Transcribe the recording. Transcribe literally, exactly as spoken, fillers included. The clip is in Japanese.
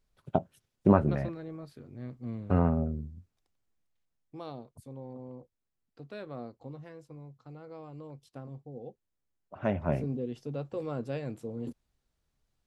しますね。そうなりますよね。うん。うん、まあ、その、例えばこの辺、その神奈川の北の方、はいはい、住んでる人だと、まあ、ジャイアンツ応援